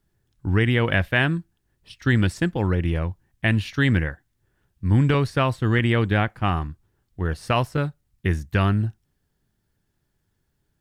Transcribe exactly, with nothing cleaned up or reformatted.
Radio F M, Stream a Simple Radio, and Streameter. Mundo Salsa Radio dot com, where salsa is done